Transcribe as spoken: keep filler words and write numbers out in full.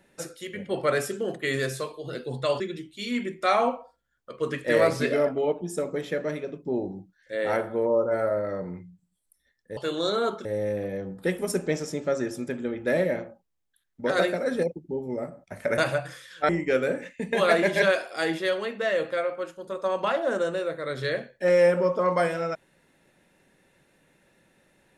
Esse quibe, pô, parece bom, porque é só cortar o trigo de quibe e tal. Mas, pô, tem que ter um É, quibe é azeite. uma boa opção para encher a barriga do povo. É, Agora, hortelã, é, o que é que você pensa assim em fazer? Você não teve nenhuma ideia? Bota cara, acarajé pro povo lá. Acarajé. Barriga, né? pô, aí já, aí já é uma ideia. O cara pode contratar uma baiana, né, da acarajé. É, botar uma baiana